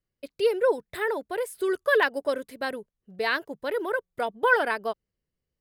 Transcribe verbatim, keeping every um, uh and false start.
ଏଟିଏମ୍‌ର ଉଠାଣ ଉପରେ ଶୁଳ୍କ ଲାଗୁ କରୁଥିବାରୁ ବ୍ୟାଙ୍କ ଉପରେ ମୋର ପ୍ରବଳ ରାଗ।